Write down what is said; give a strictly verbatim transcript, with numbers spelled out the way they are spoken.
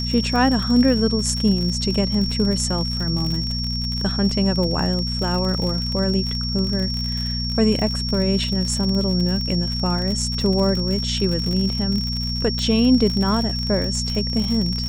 She tried a hundred little schemes to get him to herself for a moment, the hunting of a wild flower or a four-leaved clover, or the exploration of some little nook in the forest toward which she would lead him, but Jane did not at first take the hint.